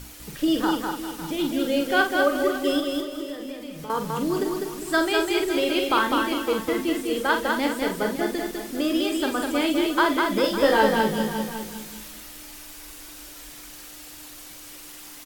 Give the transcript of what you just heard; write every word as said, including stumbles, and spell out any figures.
ही हाँ जे eureka code के बावजूद समय सिर मेरे पानी के फिल्टर की सेवा करने से संबंधित मेरी समस्याएं ही हल नहीं करा रही।